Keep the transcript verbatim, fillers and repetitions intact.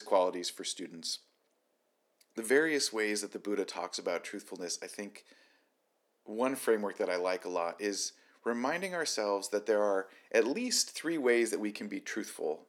qualities for students. The various ways that the Buddha talks about truthfulness, I think one framework that I like a lot is reminding ourselves that there are at least three ways that we can be truthful